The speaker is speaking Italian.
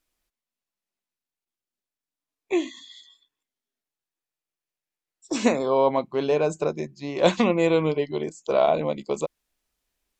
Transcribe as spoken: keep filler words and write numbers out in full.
Oh, ma quella era strategia, non erano regole strane, ma di cosa?